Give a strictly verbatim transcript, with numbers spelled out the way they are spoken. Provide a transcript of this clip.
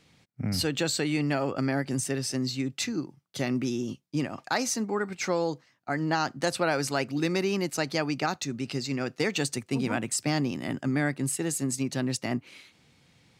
Mm. So just so you know, American citizens, you too can be, you know, ICE and Border Patrol are not, that's what I was like limiting. It's like, yeah, we got to, because, you know, they're just thinking mm-hmm. about expanding, and American citizens need to understand